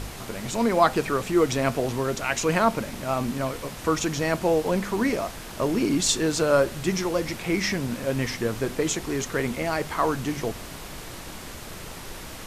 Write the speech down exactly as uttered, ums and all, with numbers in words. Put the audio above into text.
happening. So let me walk you through a few examples where it's actually happening. Um, you know, first example in Korea, Elise is a digital education initiative that basically is creating A I-powered digital